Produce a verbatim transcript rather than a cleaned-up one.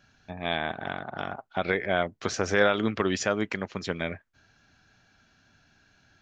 a, a- a re- a, pues hacer algo improvisado y que no funcionara.